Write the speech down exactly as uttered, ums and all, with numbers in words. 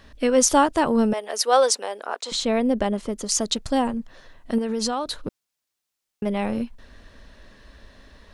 It was thought that women as well as men ought to share in the benefits of such a plan, and the result was seminary.